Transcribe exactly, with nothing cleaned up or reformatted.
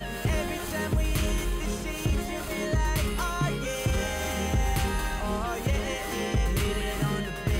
Every time we hit the sheets, you be like, oh yeah, oh yeah. Hit it on the bed.